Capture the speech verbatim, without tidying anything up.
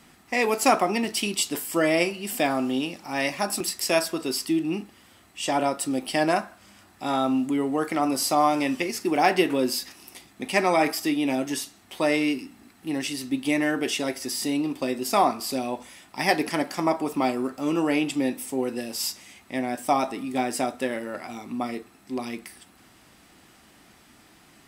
Hey, what's up? I'm going to teach the fray. You found me. I had some success with a student. Shout out to McKenna. Um, we were working on the song, and basically what I did was, McKenna likes to, you know, just play, you know, she's a beginner, but she likes to sing and play the song. So I had to kind of come up with my own arrangement for this, and I thought that you guys out there uh, might like